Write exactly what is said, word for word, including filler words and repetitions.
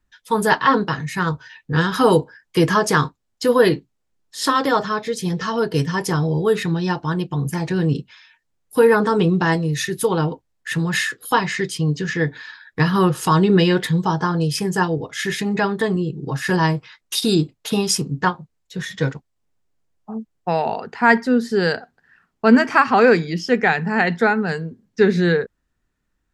放在案板上，然后给他讲，就会杀掉他之前，他会给他讲我为什么要把你绑在这里，会让他明白你是做了什么事坏事情，就是然后法律没有惩罚到你，现在我是伸张正义，我是来替天行道，就是这种。哦，他就是，哦，那他好有仪式感，他还专门就是